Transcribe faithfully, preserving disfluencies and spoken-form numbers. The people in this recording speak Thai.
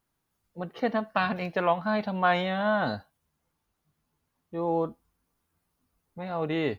มันแค่น้ำตาลเองจะร้องไห้ทำไมอ่ะหยุดไม่เอาดิ